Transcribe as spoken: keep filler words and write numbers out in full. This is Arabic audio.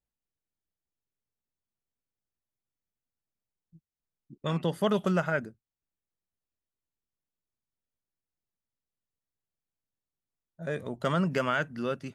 يبقى متوفر له كل حاجة. أي وكمان الجامعات دلوقتي